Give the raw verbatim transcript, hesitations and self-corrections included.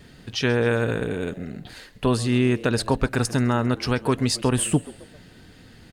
че този телескоп е кръстен на, на човек, който ми се стори супер